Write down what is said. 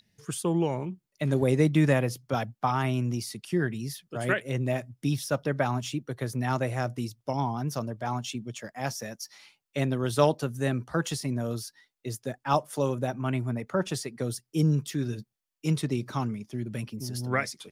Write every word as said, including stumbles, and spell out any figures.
for so long. And the way they do that is by buying these securities, right? right? And that beefs up their balance sheet because now they have these bonds on their balance sheet, which are assets. And the result of them purchasing those is the outflow of that money when they purchase it goes into the into the economy through the banking system. Right. Basically.